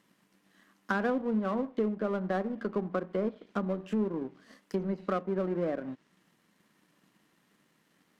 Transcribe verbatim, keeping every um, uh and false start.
Ara el Bunyol té un calendari que comparteix amb el xurro, que és més propi de l'hivern.